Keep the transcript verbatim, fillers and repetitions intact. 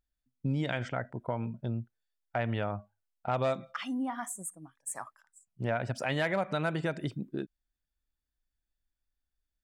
nie einen Schlag bekommen in einem Jahr. Aber ein Jahr hast du es gemacht, das ist ja auch krass. Ja, ich habe es ein Jahr gemacht und dann habe ich gedacht, ich